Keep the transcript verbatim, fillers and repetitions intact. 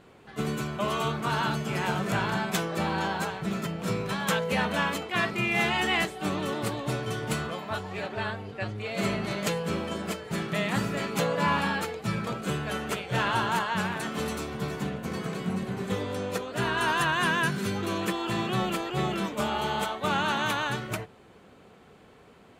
Oh, magia blanca, magia blanca tienes tú, oh, magia blanca tienes tú, me haces llorar con tu cantidad. Dura, dururururururu, guagua.